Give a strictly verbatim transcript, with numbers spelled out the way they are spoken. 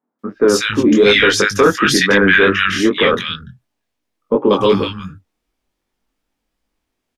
Instead of two years as the first city manager, Yukon, Oklahoma.